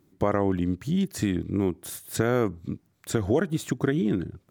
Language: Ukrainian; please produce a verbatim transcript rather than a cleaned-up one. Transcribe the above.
параолімпійці, ну, це, це гордість України.